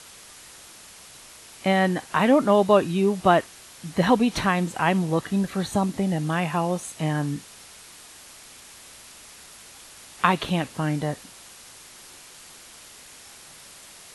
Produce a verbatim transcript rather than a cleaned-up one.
And I don't know about you, but there'll be times I'm looking for something in my house and I can't find it.